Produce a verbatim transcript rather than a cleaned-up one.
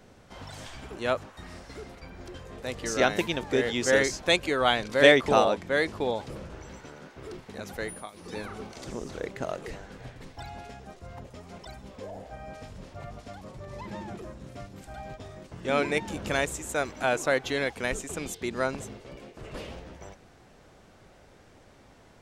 Yep. Thank you, See, Ryan. I'm thinking of good very, uses. Very, thank you, Ryan. Very, very cool. Cog. Very cool. Yeah, that's very cog, too. That was very cog. Yo, Nikki, can I see some, uh, sorry, Juno, can I see some speed runs?